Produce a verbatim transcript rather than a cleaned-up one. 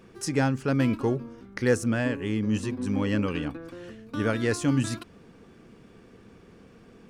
tzigane flamenco, klezmer et musique du Moyen-Orient. Les variations musicales